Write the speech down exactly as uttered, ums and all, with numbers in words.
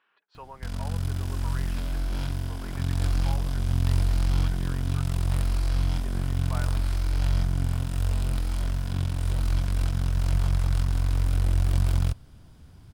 so long as all of the deliberations related to him fall under the same extraordinary circumstances in the new filing.